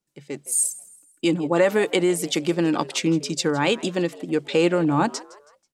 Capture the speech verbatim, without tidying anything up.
if it's, you know, whatever it is that you're given an opportunity to write, even if you're paid or not,